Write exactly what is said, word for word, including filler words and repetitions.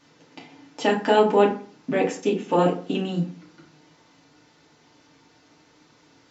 Chaka bought Breadsticks for Emil